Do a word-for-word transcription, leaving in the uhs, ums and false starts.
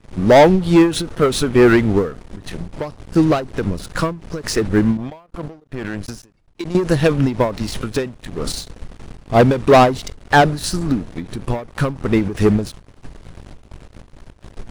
Long years of persevering work, which have brought to light the most complex and remarkable appearances that any of the heavenly bodies present to us. I am obliged absolutely to part company with him as